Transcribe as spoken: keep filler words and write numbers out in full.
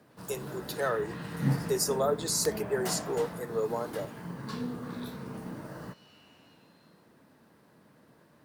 in Butare is the largest secondary school in Rwanda.